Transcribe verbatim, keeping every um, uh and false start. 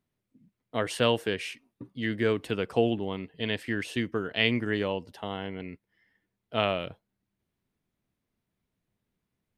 are selfish, you go to the cold one. And if you're super angry all the time and uh